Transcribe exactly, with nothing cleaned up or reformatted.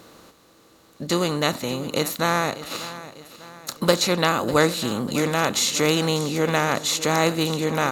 doing nothing. It's not, but you're not working. You're not straining. You're not striving. You're not